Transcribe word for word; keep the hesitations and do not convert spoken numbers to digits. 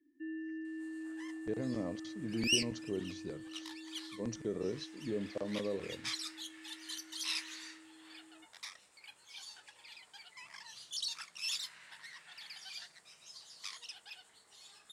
Eren alts i duien els cabells llargs, bons guerrers i amb fama d'elegants.